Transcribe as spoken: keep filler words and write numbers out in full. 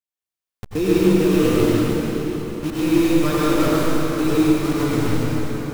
They